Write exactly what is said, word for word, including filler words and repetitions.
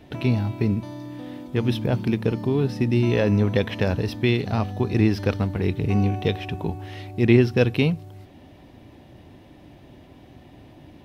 तो कि यहाँ पे जब इस पर आप क्लिक कर को सीधे न्यू टेक्स्ट आ रहा है, इस पर आपको इरेज करना पड़ेगा। न्यू टेक्स्ट को इरेज करके